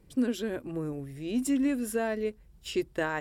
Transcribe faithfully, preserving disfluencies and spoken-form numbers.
Конечно же, мы увидели в зале читателей.